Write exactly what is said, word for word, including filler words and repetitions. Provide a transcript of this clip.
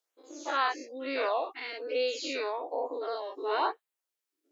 otuz saat buluyor. Yani bu değişiyor okuldan okula.